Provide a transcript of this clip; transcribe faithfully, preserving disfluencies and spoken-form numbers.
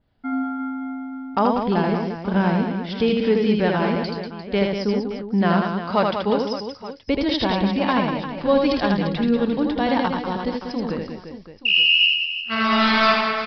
Auf Gleis drei steht für Sie bereit der Zug nach Cottbus. Bitte steigen Sie ein. Vorsicht an den Türen und bei der Abfahrt des Zuges.